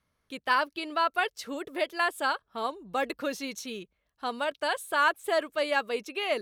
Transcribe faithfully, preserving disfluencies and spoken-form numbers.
किताब किनबा पर छूट भेटलासँ हम बड्ड खुसी छी। हमर तँ सात सए रुपया बचि गेल।